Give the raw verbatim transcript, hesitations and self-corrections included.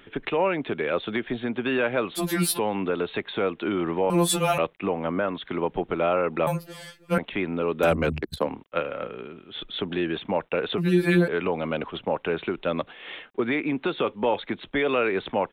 Förklaring till det, alltså det finns inte via hälsotillstånd eller sexuellt urval att långa män skulle vara populärare bland, bland kvinnor och därmed liksom, eh, så blir vi smartare, så blir långa människor smartare i slutändan. Och det är inte så att basketspelare är smartare